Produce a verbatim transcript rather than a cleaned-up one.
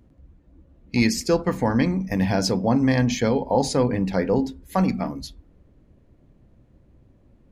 He is still performing and has a one-man show also entitled "Funny Bones".